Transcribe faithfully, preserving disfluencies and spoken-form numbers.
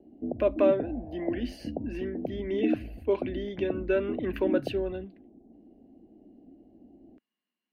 Papadimulis sind die mir vorliegenden Informationen.